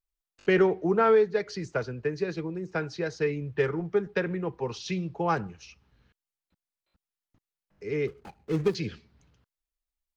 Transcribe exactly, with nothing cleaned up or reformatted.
Pero una vez ya exista sentencia de segunda instancia, se interrumpe el término por cinco años. Eh, es decir,